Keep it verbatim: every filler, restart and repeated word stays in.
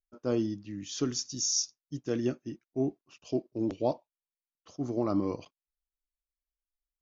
bataille du solstice italien et austro-hongrois trouveront la mort.